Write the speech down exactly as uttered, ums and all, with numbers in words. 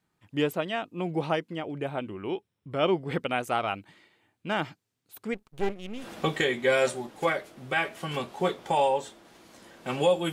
Biasanya nunggu hype-nya udahan dulu, baru gue penasaran. Nah, Squid Game ini... Okay guys, we're quick, back from a quick pause. And what we